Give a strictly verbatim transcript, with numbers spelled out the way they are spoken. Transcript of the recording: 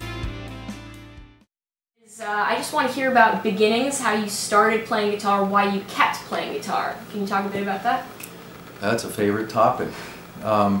Uh, I just want to hear about beginnings, how you started playing guitar, why you kept playing guitar. Can you talk a bit about that? That's a favorite topic. Um,